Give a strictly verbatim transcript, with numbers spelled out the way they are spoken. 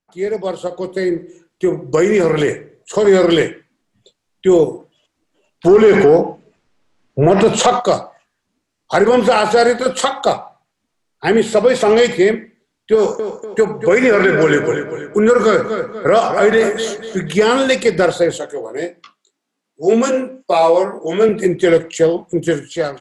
तेह्र वर्षको चाहिँ त्यो बहिनीहरूले छोरीहरूले त्यो बोलेको म त छक्क हरिवंश आचार्य त छक्क हामी सबै सँगै थियौं त्यो त्यो बहिनीहरूले बोलेको उनीहरुको र अहिले विज्ञानले के दर्शाइसक्यो भने woman power woman intellectual intellectual